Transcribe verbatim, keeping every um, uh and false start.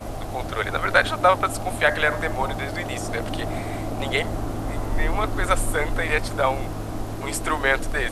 do controle. Na verdade já dava pra desconfiar que ele era um demônio desde o início, né? Porque ninguém, nenhuma coisa santa iria te dar um, um instrumento desse.